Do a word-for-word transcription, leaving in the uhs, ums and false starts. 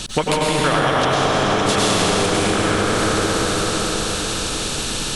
What will be her object?